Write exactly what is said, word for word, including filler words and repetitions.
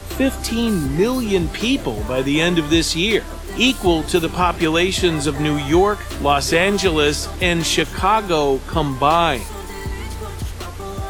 fifteen million people by the end of this year, equal to the populations of New York, Los Angeles, and Chicago combined.